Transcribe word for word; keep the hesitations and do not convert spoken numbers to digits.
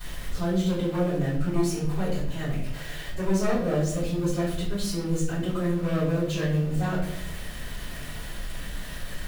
plunged into one of them, producing quite a panic. The result was that he was left to pursue his Underground Railroad journey without